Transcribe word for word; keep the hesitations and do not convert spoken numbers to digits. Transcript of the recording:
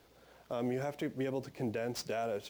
Um, you have to be able to condense data